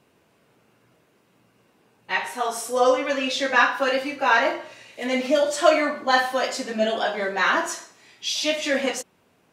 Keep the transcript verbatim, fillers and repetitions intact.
Exhale, slowly release your back foot if you've got it, and then heel toe your left foot to the middle of your mat. Shift your hips.